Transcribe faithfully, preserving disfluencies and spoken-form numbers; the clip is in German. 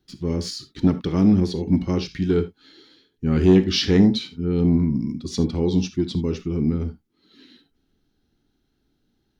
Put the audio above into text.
warst knapp dran, hast auch ein paar Spiele ja, hergeschenkt. Ähm, das Sandhausen-Spiel zum Beispiel hat mir